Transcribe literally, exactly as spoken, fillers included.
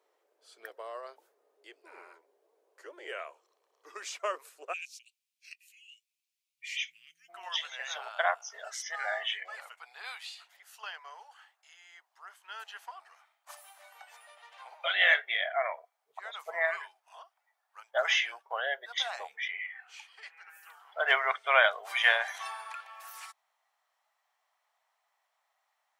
Snabara, Ibna, Kumio, Bouchard Flash. Współpracy o Sylezie. Poliergie, ano. Poliergie. Další úkol je vytřít louži. Tady u doktora je louže.